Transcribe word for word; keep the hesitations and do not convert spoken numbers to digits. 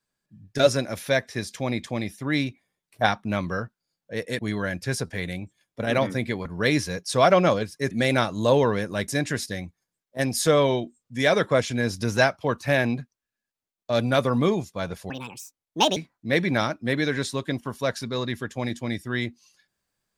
doesn't affect his twenty twenty-three cap number. It, it, we were anticipating, but I don't mm-hmm. think it would raise it. So I don't know. It's, it may not lower it. Like, it's interesting. And so the other question is, does that portend another move by the 49ers? Maybe, maybe not. Maybe they're just looking for flexibility for twenty twenty-three.